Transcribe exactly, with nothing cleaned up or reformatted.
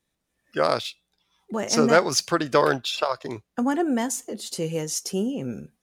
Gosh. What, so that, that was pretty darn shocking. And what a message to his team.